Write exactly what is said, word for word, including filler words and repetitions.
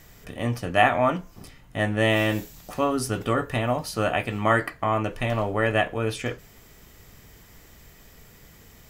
into that one, and then close the door panel so that I can mark on the panel where that weather strip